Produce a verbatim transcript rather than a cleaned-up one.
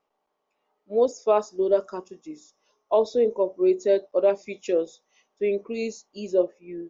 Most fast loader cartridges also incorporated other features to increase ease of use.